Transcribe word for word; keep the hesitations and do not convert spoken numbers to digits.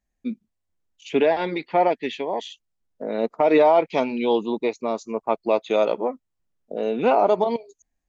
Süreyen bir kar akışı var. Ee, kar yağarken yolculuk esnasında takla atıyor araba. Ee, ve arabanın